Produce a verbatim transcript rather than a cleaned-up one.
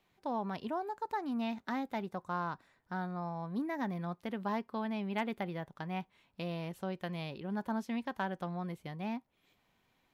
あと、まあ、いろんな方にね、会えたりとか、あの、みんながね、乗ってるバイクをね、見られたりだとかね、えー、そういったね、いろんな楽しみ方あると思うんですよね。